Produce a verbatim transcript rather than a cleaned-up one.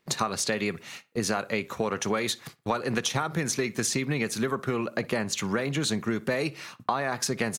Tallaght Stadium is at a quarter to eight. While in the Champions League this evening, it's Liverpool against Rangers in Group A, Ajax against